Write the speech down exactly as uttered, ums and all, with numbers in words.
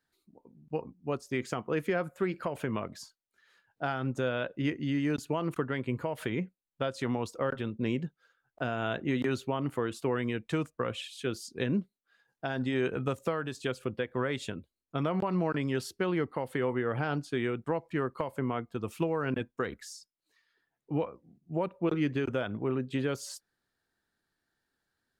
what, what's the example? If you have three coffee mugs and uh, you, you use one for drinking coffee, that's your most urgent need. Uh, you use one for storing your toothbrushes in, and you the third is just for decoration. And then one morning you spill your coffee over your hand, so you drop your coffee mug to the floor and it breaks. What what will you do then? Will you just